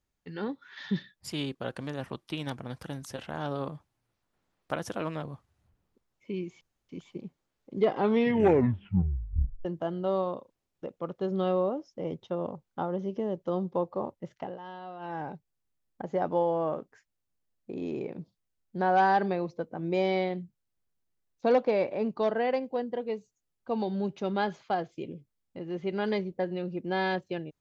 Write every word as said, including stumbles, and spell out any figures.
¿no? Sí, para cambiar la rutina, para no estar encerrado, para hacer algo nuevo. Sí, sí, sí, sí. Ya, a mí igual. Intentando deportes nuevos, he hecho, ahora sí que de todo un poco, escalaba, hacía box y nadar me gusta también. Solo que en correr encuentro que es como mucho más fácil. Es decir, no necesitas ni un gimnasio, ni